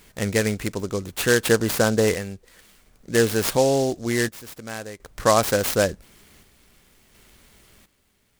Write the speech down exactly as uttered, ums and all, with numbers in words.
and getting people to go to church every Sunday. And there's this whole weird systematic process that